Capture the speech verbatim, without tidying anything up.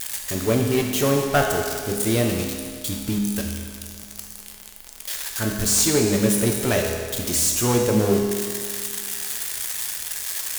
and when he had joined battle with the enemy, he beat them. And pursuing them as they fled, he destroyed them all.